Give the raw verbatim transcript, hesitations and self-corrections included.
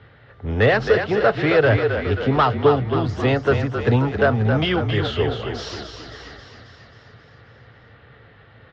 nessa quinta-feira e que matou duzentas e trinta mil pessoas.